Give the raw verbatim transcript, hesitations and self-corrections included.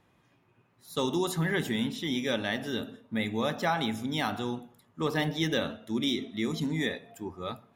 首都城市群是一个来自美国加利福尼亚州洛杉矶的独立流行乐组合。